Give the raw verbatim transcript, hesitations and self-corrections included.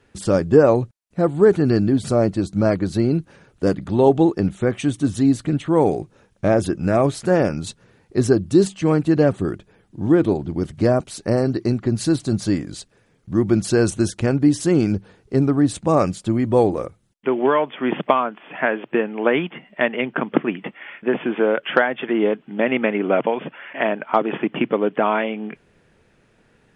Seidel have written in New Scientist magazine that global infectious disease control, as it now stands, is a disjointed effort riddled with gaps and inconsistencies. Rubin says this can be seen in the response to Ebola. The world's response has been late and incomplete. This is a tragedy at many, many levels, and obviously people are dying.